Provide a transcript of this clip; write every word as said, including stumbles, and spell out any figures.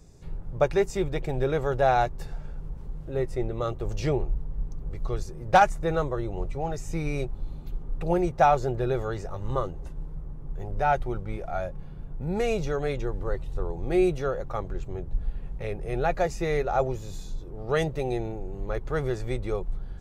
But let's see if they can deliver that, let's say in the month of June, because that's the number you want. You want to see twenty thousand deliveries a month, and that will be a major, major breakthrough, major accomplishment. And, and like I said, I was renting in my previous video,